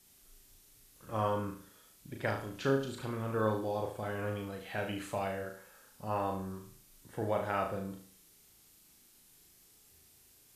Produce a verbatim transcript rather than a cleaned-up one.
Um, the Catholic Church is coming under a lot of fire, and I mean like heavy fire, um, for what happened.